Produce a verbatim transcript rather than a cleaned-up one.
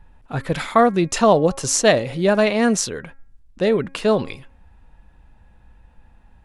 I could hardly tell what to say, yet I answered, "They would kill me."